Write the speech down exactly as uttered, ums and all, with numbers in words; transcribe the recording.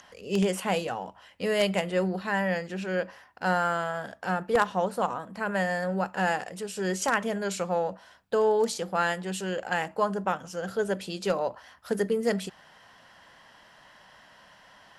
一些菜肴，因为感觉武汉人就是呃呃比较豪爽，他们晚呃就是夏天的时候都喜欢就是哎光着膀子喝着啤酒，喝着冰镇啤。